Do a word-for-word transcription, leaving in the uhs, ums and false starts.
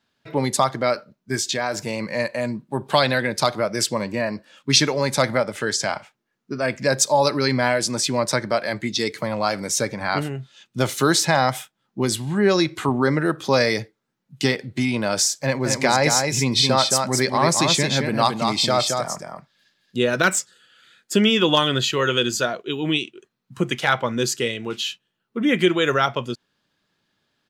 When we talked about this Jazz game, and, and we're probably never going to talk about this one again, we should only talk about the first half. Like, that's all that really matters, unless you want to talk about M P J coming alive in the second half. Mm-hmm. The first half was really perimeter play get, beating us, and it was, and it guys, was guys hitting, hitting shots, shots where they, where they honestly, honestly shouldn't have been knocking, knocking these shots, shots down. down. Yeah, that's, to me, the long and the short of it is that when we put the cap on this game, which would be a good way to wrap up this